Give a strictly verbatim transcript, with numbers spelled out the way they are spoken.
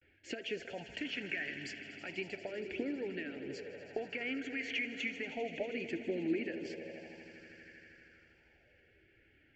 such as competition games identifying plural nouns, or games where students use their whole body to form letters.